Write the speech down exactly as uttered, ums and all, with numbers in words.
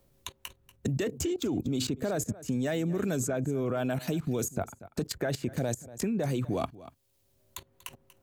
Dattijo mai shekara sittin ya yi murnar zagayowar ranar haihuwarsa ta cika shekara sittin da haihuwa.